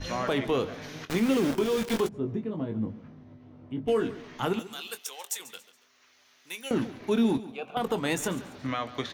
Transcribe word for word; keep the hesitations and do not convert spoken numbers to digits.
Pipe നിങ്ങൾ ഉപയോഗിക്കുമ്പോൾ ശ്രദ്ധിക്കണമായിരുന്നു. ഇപ്പോൾ അതിൽ നല്ല ചോർച്ചയുണ്ട്. നിങ്ങൾ ഒരു യഥാർത്ഥ മേസൺ